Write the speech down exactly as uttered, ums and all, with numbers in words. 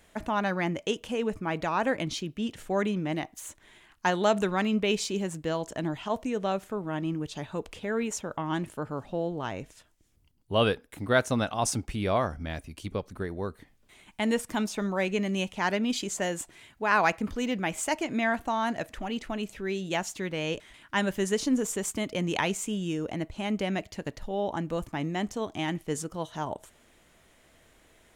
marathon, I ran the eight K with my daughter and she beat forty minutes. I love the running base she has built and her healthy love for running, which I hope carries her on for her whole life. Love it. Congrats on that awesome P R, Matthew. Keep up the great work. And this comes from Reagan in the Academy. She says, wow, I completed my second marathon of twenty twenty-three yesterday. I'm a physician's assistant in the I C U, and the pandemic took a toll on both my mental and physical health.